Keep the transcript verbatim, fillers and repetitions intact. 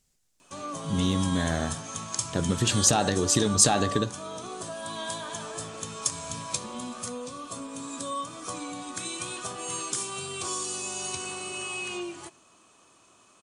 ميم آه، طب مفيش مساعدة، وسيلة مساعدة كده؟